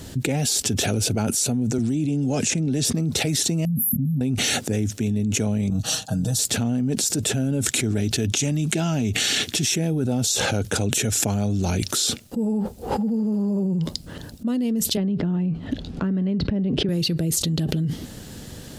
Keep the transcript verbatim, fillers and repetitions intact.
guest to tell us about some of the reading, watching, listening, tasting, and feeling they've been enjoying. And this time it's the turn of curator Jenny Guy to share with us her Culture File likes. Ooh, ooh. My name is Jenny Guy. I'm an independent curator based in Dublin.